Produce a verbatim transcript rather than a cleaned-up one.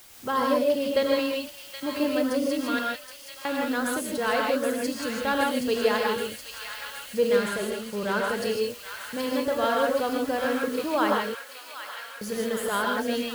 ॿाहिरि खेतनि में मूंखे मंझंदि जी मानी ऐं मुनासिब जाइ ॻोल्हण जी चिंता लॻी पई आहे। बिना सही खुराक जे महिनत वारो कमु करणु ॾुखियो आहे। गुज़िरियल साल में